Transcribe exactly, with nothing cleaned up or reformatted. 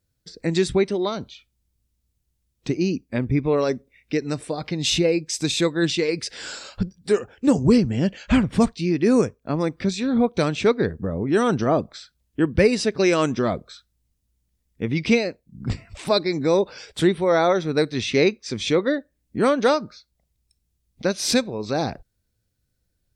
and just wait till lunch to eat. And people are like getting the fucking shakes, the sugar shakes. They're, no way, man. How the fuck do you do it? I'm like, because you're hooked on sugar, bro. You're on drugs. You're basically on drugs. If you can't fucking go three, four hours without the shakes of sugar, you're on drugs. That's simple as that.